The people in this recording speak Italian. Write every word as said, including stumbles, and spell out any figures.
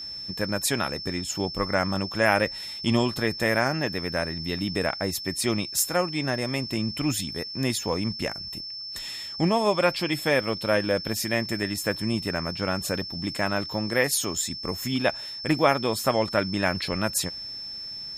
internazionale per il suo programma nucleare. Inoltre Teheran deve dare il via libera a ispezioni straordinariamente intrusive nei suoi impianti. Un nuovo braccio di ferro tra il Presidente degli Stati Uniti e la maggioranza repubblicana al Congresso si profila riguardo stavolta al bilancio nazionale.